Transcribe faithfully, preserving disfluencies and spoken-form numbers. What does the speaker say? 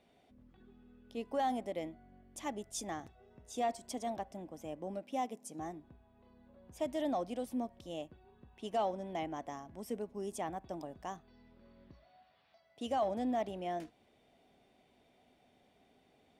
길고양이들은 차 밑이나 지하 주차장 같은 곳에 몸을 피하겠지만 새들은 어디로 숨었기에 비가 오는 날마다 모습을 보이지 않았던 걸까? 비가 오는 날이면